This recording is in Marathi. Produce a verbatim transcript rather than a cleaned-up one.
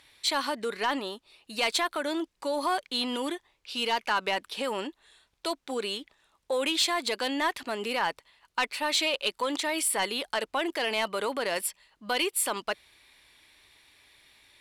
शाह दुर्रानी याच्याकडून कोह-ई-नूर हिरा ताब्यात घेऊन तो पुरी ओडिशा जगन्नाथ मंदिरात अठराशे एकोणचाळीस साली अर्पण करण्याबरोबरच बरीच संपत्ती